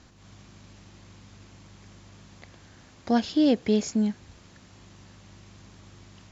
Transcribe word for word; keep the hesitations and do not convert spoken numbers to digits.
плохие песни